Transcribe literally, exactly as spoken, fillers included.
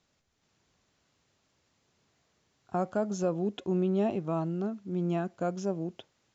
а как зовут у меня иванна меня как зовут